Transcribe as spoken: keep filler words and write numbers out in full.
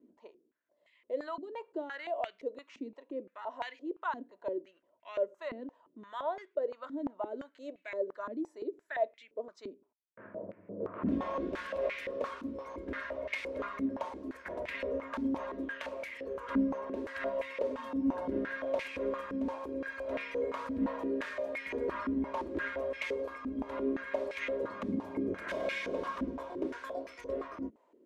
थे। इन लोगों ने कारें औद्योगिक क्षेत्र के बाहर ही पार्क कर दी और फिर माल परिवहन वालों की बैलगाड़ी से फैक्ट्री पहुंचे।